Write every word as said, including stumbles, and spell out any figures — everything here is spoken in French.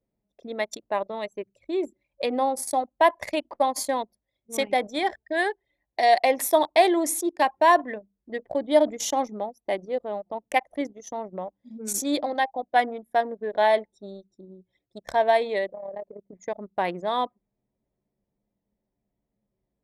climatique, pardon et cette crise et n'en sont pas très conscientes. Ouais. C'est-à-dire que, heu, elles sont elles aussi capables de produire du changement, c'est-à-dire, heu, en tant qu'actrices du changement. Mmh mh. Si on accompagne une femme rurale qui qui qui travaille, heu, dans l'agriculture, par exemple